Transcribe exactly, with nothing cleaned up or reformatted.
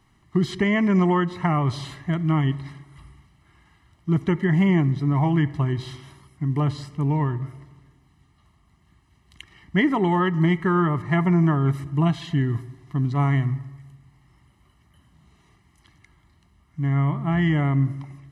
who stand in the Lord's house at night, lift up your hands in the holy place and bless the Lord. May the Lord, maker of heaven and earth, bless you from Zion. Now, I um,